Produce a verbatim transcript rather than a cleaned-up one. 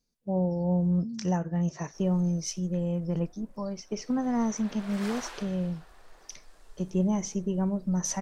o mm, la organización en sí de- del equipo. Es, es una de las ingenierías que, que tiene así, digamos, más